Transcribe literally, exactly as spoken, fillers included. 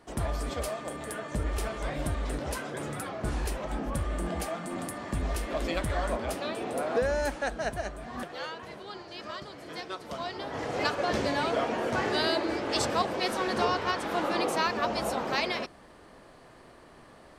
Ja, wir wohnen nebenan und sind sehr gute Freunde, Nachbarn, genau. Ähm, ich kaufe mir jetzt noch eine Dauerkarte von Phoenix Hagen, habe jetzt noch keine.